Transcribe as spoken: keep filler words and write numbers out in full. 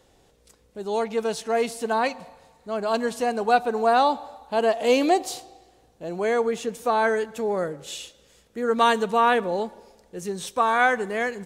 May the Lord give us grace tonight, knowing to understand the weapon well, how to aim it, and where we should fire it towards. Be reminded the Bible is inspired, inerrant,